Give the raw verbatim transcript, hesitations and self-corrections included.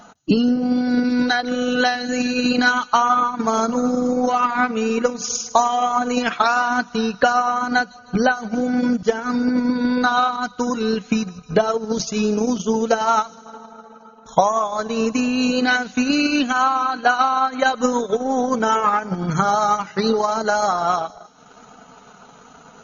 إن الذين آمنوا وعملوا الصالحات كانت لهم جنات الفردوس نزلا خالدين فيها لا يبغون عنها حولا